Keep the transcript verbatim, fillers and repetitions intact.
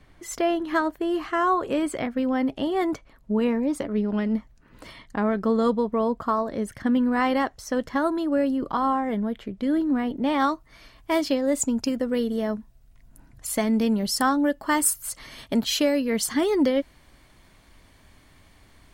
staying healthy? How is everyone, and where is everyone? Our global roll call is coming right up, so tell me where you are and what you're doing right now as you're listening to the radio. Send in your song requests and share your sayander